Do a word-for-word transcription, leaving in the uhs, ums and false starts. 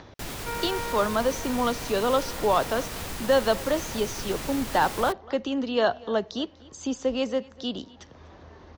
Informe de simulació de les quotes de depreciació comptable que tindria l'equip si s'hagués adquirit.